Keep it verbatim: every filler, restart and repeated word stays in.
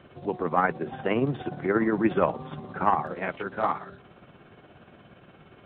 will provide the same superior results car after car.